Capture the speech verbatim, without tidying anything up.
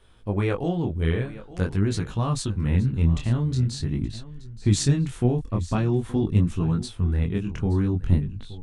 But we are all aware that there is a class of men in towns and cities who send forth a baleful influence from their editorial pens.